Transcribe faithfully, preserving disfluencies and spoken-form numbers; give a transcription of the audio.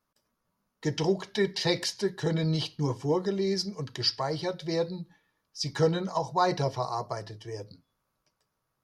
Gedruckte Texte können nicht nur vorgelesen und gespeichert werden, sie können auch weiterverarbeitet werden.